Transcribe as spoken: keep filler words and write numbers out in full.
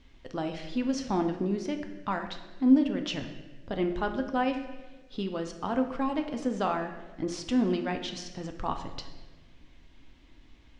In life, he was fond of music, art, and literature, but in public life, he was autocratic as a czar and sternly righteous as a prophet.